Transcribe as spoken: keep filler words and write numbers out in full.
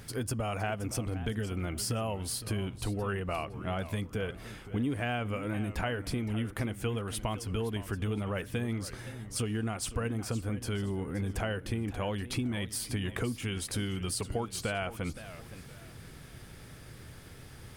It's about having it's about something having bigger something than themselves to, to worry about. You know, I think that when you have an entire team, when you kind of feel the responsibility for doing the right things, so you're not spreading something to an entire team, to all your teammates, to your coaches, to the support staff, and